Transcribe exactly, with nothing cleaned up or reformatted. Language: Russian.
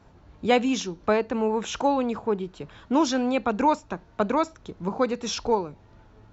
Я вижу, поэтому вы в школу не ходите. Нужен мне подросток. Подростки выходят из школы.